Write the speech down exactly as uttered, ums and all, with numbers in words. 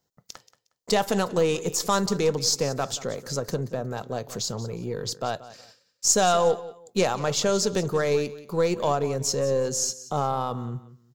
definitely, it's fun to be able to stand up straight because I couldn't bend that leg for so many years. But so, yeah, my shows have been great, great audiences. Um,